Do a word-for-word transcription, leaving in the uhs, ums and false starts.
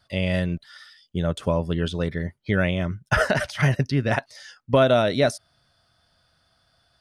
And, you know, twelve years later, here I am trying to do that. But uh, yes.